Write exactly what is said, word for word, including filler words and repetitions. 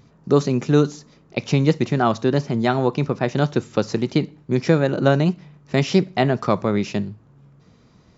Those includes exchanges between our students and young working professionals to facilitate mutual learning, friendship, and cooperation.